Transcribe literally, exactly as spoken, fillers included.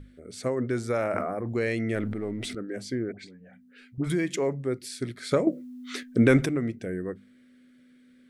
ሰው እንደዛ አርጎ ያኛል ብሎም ስለሚያስብ ይመስለኛል ብዙ የጮህበት ስልክ ሰው እንደንት ነው የሚታየው በቃ